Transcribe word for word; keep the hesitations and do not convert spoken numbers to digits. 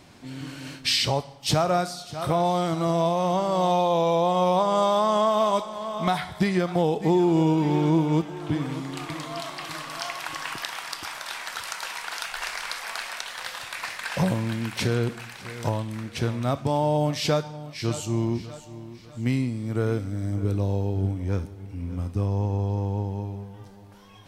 شادتر از کائنات مهدی موعود بین. آنکه آنکه نباشد جزو میر ولایت مدار.